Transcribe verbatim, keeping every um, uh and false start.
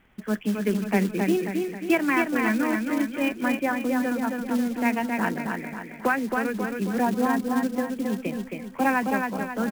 Working Film Fantasy, firma la nouăsprezece, magia împuțită la puțin întreaga sală, cu ajutorul de figura doar de deosebite, fără la geocol,